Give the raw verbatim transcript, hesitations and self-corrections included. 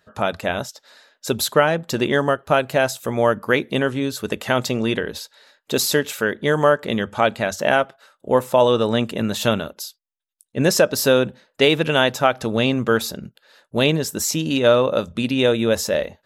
podcast. Subscribe to the Earmark podcast for more great interviews with accounting leaders. Just search for Earmark in your podcast app or follow the link in the show notes. In this episode, David and I talked to Wayne Berson. Wayne is the C E O of B D O U S A.